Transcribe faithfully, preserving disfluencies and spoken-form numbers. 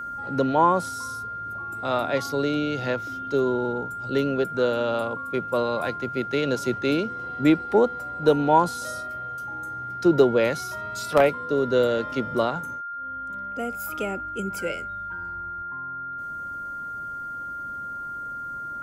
The mosque uh, actually have to link with the people activity in the city. We put the mosque to the west, straight to the Qibla. Let's get into it.